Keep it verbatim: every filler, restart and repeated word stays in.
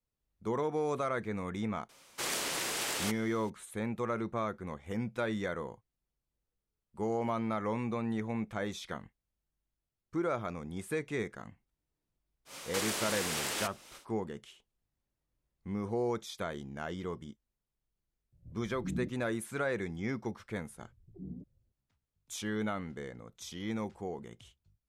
泥棒だらけのリマ、ニューヨークセントラルパークの変態野郎、傲慢なロンドン日本大使館、プラハの偽警官、エルサレムのジャップ攻撃、無法地帯ナイロビ、侮辱的なイスラエル入国検査、中南米のチーノ攻撃。